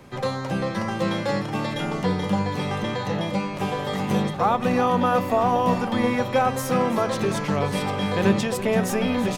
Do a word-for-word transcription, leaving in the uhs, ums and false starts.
It's probably all my fault that we have got so much distrust, and it just can't seem to